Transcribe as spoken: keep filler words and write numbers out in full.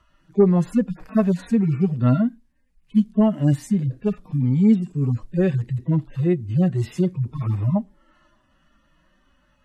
commençaient par traverser le Jourdain, quittant ainsi les terres promises où leur père était entré bien des siècles auparavant,